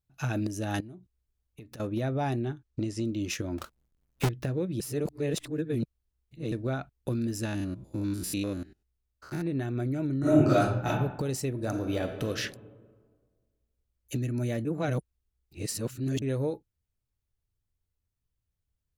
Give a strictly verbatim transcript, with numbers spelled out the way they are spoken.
aha mizaano, ebitabo by'abaana n'ezindi nshonga. Ebitabo biizire kubeera ekikuru ebinyobwa omu mizaano omu nsi yoona, kandi naamanywa munonga ahabw'okukoresa ebigambo bya butoosha. Emirimo yagyo kuhweraho esobora kufuna oshwireho